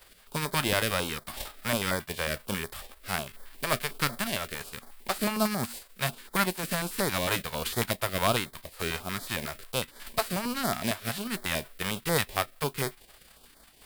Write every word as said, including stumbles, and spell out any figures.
この通りやればいいよと、ね、言われてじゃあやってみると。はい。で、まあ結果出ないわけですよ。まあそんなもんですね。これは別に先生が悪いとか教え方が悪いとかそういう話じゃなくて、まあそんなね、初めてやってみて、パッと結